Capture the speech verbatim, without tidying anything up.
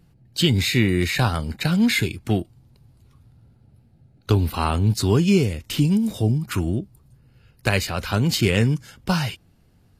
进士上漳水部。洞房昨夜听红烛，待小堂前拜。